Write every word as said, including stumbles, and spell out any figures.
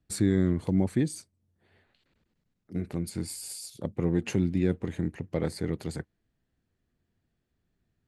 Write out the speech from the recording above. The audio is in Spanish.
así en home office, entonces aprovecho el día, por ejemplo, para hacer otras actividades.